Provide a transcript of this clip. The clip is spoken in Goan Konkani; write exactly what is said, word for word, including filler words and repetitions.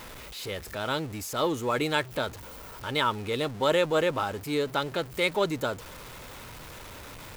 शेतकारांक दिसा उजवाडीं नाडटात आनी आमगेले बरे बरे भारतीय तांकां तेंको दितात.